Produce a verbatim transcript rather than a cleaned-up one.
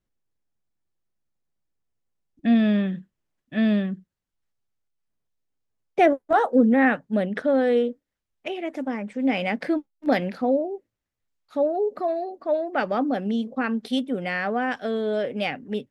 อืมอืมแต่ว่าอุ่นอ่ะเหมือนเคยเอ๊ะรัฐบาลชุดไหนนะคือเหมือนเขาเขาเขาเขาแบบว่าเหมือนมีความคิดอยู่นะว่าเออเนี่ยมี